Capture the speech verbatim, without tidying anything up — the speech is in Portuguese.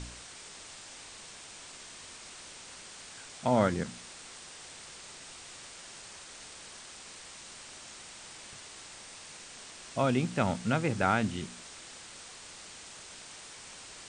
Olha, olha, então, na verdade